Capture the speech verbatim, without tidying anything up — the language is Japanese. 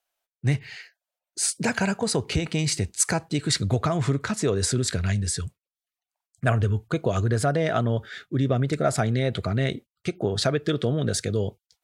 ね。だからこそ経験して使っていくしか、五感フル活用でするしかないんですよ。なので僕結構アグレザで、あの、売り場見てくださいねとかね、結構喋ってると思うんですけど、